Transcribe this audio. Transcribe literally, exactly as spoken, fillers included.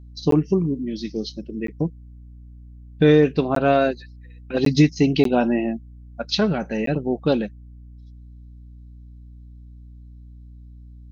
Soulful music है उसमें, तुम देखो। फिर तुम्हारा जैसे अरिजीत सिंह के गाने हैं, अच्छा गाता है यार, वोकल है।